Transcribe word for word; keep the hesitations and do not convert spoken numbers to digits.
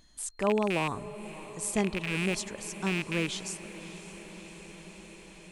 "Go along," assented her mistress ungraciously.